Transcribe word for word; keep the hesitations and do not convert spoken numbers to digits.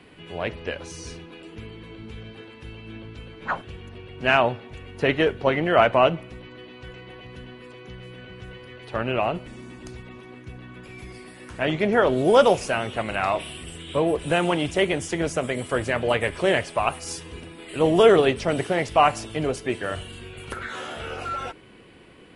like this. Now, take it, plug in your iPod, turn it on. Now you can hear a little sound coming out, but then when you take it and stick it to something, for example, like a Kleenex box, it'll literally turn the Kleenex box into a speaker.